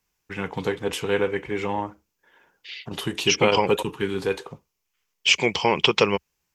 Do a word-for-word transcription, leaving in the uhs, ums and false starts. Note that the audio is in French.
j'ai un contact naturel avec les gens, un truc qui est Je pas, comprends. pas trop prise de tête, quoi. Je comprends totalement.